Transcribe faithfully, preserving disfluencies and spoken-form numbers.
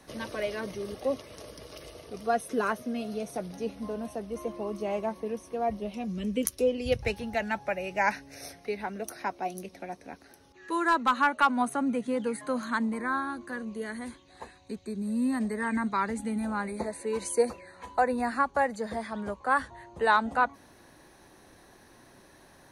रखना पड़ेगा जूल को। तो बस लास्ट में ये सब्जी, दोनों सब्जी से हो जाएगा। फिर उसके बाद जो है मंदिर के लिए पैकिंग करना पड़ेगा, फिर हम लोग खा पाएंगे थोड़ा थोड़ा। पूरा बाहर का मौसम देखिए दोस्तों, अंधेरा कर दिया है, इतनी अंधेरा ना, बारिश देने वाली है फिर से। और यहाँ पर जो है हम लोग का प्लाम का